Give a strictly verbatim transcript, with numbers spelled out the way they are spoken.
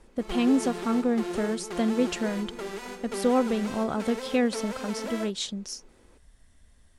The pangs of hunger and thirst then returned, absorbing all other cares and considerations.